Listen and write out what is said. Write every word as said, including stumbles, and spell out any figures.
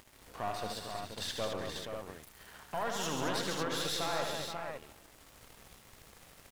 process of discovery. Ours is a risk-averse society.